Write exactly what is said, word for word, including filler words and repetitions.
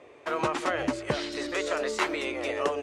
My friends, yeah. This bitch trying to see me again. Oh,